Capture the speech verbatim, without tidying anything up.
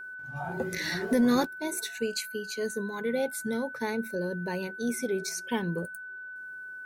The Northwest Ridge features a moderate snow climb followed by an easy ridge scramble.